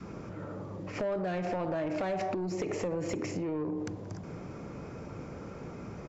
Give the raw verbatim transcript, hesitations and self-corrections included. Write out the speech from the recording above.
four nine four nine five two six seven six zero.